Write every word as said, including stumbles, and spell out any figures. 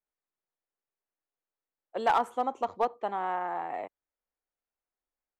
لأ، أصل أنا اتلخبطت أنا